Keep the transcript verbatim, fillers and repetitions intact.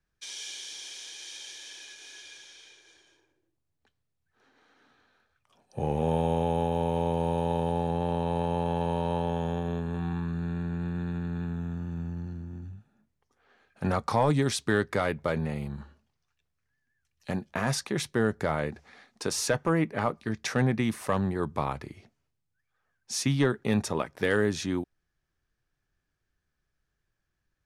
Om. And now call your spirit guide by name and ask your spirit guide to separate out your Trinity from your body. See your intellect there as you